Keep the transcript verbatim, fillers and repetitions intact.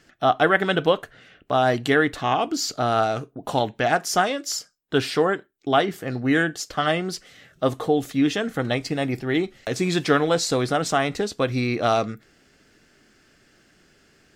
Uh, I recommend a book by Gary Taubes uh, called Bad Science, The Short Life and Weird Times of Cold Fusion from nineteen ninety-three. I think he's a journalist, so he's not a scientist, but he um,